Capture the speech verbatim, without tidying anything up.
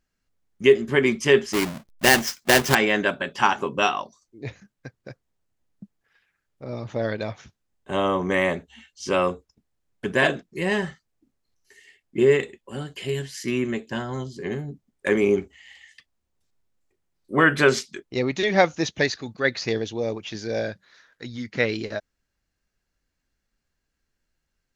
getting pretty tipsy. That's that's how you end up at Taco Bell. Oh, fair enough. Oh man. So, but that, yeah, yeah. Well, K F C, McDonald's. I mean, we're just yeah. We do have this place called Greg's here as well, which is a a U K. Uh,